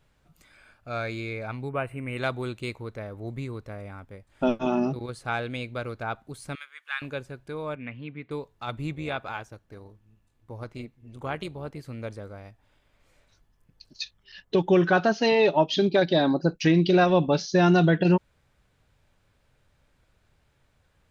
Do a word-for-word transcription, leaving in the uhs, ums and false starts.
ये अम्बुबासी मेला बोल के एक होता है, वो भी होता है यहाँ पे। हाँ। तो वो साल में एक बार होता है, आप उस समय भी प्लान कर सकते हो और नहीं भी तो अभी भी आप आ सकते हो। बहुत ही गुवाहाटी बहुत ही सुंदर जगह है। तो कोलकाता से ऑप्शन क्या क्या है, मतलब ट्रेन के अलावा बस से आना बेटर हो?